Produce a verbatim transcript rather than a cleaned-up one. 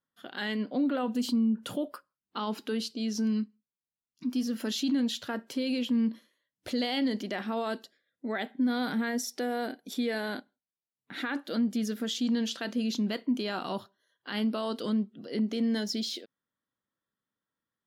einen unglaublichen Druck auf durch diesen, diese verschiedenen strategischen Pläne, die der Howard Ratner heißt er, hier hat und diese verschiedenen strategischen Wetten, die er auch einbaut und in denen er sich